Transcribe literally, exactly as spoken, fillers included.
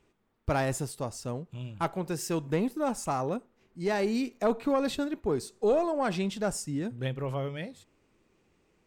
pra essa situação. Hum. Aconteceu dentro da sala. E aí é o que o Alexandre pôs. Ou ela é um agente da C I A. Bem provavelmente.